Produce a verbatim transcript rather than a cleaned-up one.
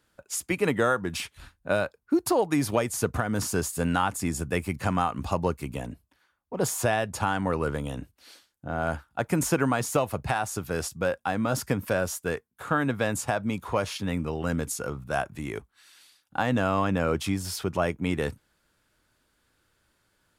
Speaking of garbage, uh, who told these white supremacists and Nazis that they could come out in public again? What a sad time we're living in. Uh, I consider myself a pacifist, but I must confess that current events have me questioning the limits of that view. I know, I know, Jesus would like me to